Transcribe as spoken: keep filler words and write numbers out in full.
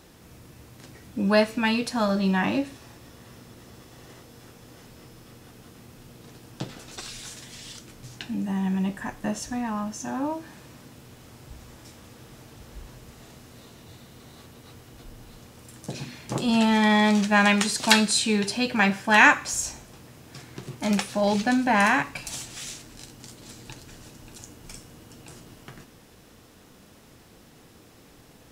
with my utility knife. And then I'm going to cut this way also. And then I'm just going to take my flaps and fold them back.